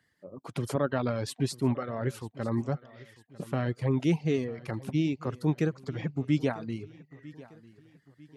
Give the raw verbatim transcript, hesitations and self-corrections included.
كنت باتفرّج على سبيستون بقى لو عارفه والكلام ده، فكان جِه كان في كرتون كده كنت باحبه بييجي عليه.